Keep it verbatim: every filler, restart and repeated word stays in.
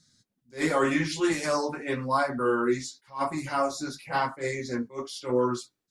They are usually held in libraries, coffee houses, cafes, and bookstores